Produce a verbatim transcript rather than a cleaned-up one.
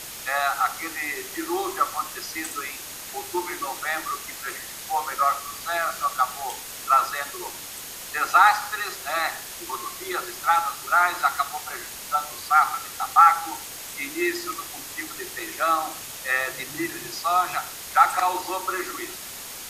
é, aquele dilúvio acontecido em outubro e novembro, que prejudicou o melhor processo, acabou trazendo desastres, né, de rodovias, estradas rurais, acabou prejudicando o safra de tabaco, início do cultivo de feijão, é, de milho e de soja, já causou prejuízo.